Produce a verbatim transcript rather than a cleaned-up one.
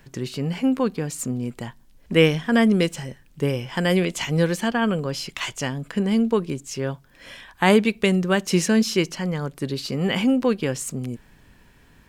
들으신 행복이었습니다. 네, 하나님의 자, 네, 하나님의 자녀로 살아가는 것이 가장 큰 행복이지요. 아이빅밴드와 지선 씨의 찬양을 들으신 행복이었습니다.